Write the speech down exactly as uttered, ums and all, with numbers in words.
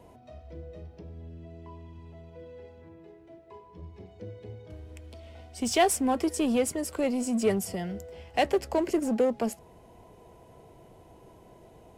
Сейчас смотрите Есминскую резиденцию. Этот комплекс был построен